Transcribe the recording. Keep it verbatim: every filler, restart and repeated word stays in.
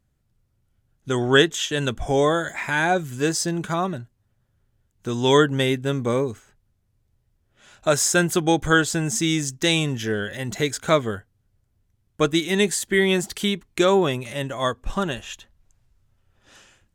The rich and the poor have this in common: the Lord made them both. A sensible person sees danger and takes cover, but the inexperienced keep going and are punished.